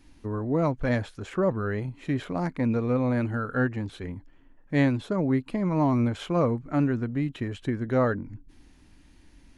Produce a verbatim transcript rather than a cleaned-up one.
We were well past the shrubbery. She slackened a little in her urgency, and so we came along the slope under the beeches to the garden.